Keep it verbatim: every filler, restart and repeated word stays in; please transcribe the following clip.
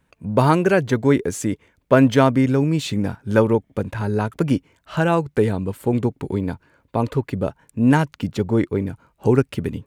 ꯚꯥꯡꯒ꯭ꯔꯥ ꯖꯒꯣꯏ ꯑꯁꯤ ꯄꯟꯖꯥꯕꯤ ꯂꯧꯃꯤꯁꯤꯡꯅ ꯂꯧꯔꯣꯛ ꯄꯟꯊꯥ ꯂꯥꯛꯄꯒꯤ ꯍꯔꯥꯎ ꯇꯌꯥꯝꯕ ꯐꯣꯡꯗꯣꯛꯄ ꯑꯣꯏꯅ ꯄꯥꯡꯊꯣꯛꯈꯤꯕ ꯅꯥꯠꯀꯤ ꯖꯒꯣꯏ ꯑꯣꯏꯅ ꯍꯧꯔꯛꯈꯤꯕꯅꯤ꯫